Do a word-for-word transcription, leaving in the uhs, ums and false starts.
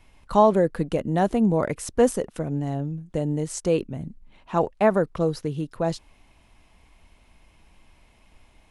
Calder could get nothing more explicit from them than this statement, however closely he questioned.